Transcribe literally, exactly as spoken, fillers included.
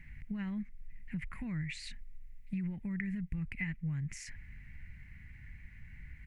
Well, of course, you will order the book at once.